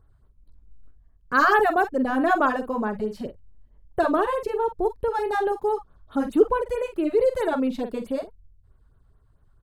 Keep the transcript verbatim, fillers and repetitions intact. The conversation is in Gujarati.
આ રમત નાના બાળકો માટે છે. તમારા જેવા પુખ્ત વયના લોકો હજુ પણ તેને કેવી રીતે રમી શકે છે?